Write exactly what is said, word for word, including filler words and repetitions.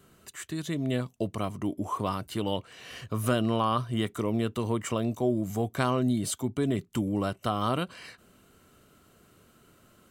čtyři mě opravdu uchvátilo. Venla je kromě toho členkou vokální skupiny Tuuletar,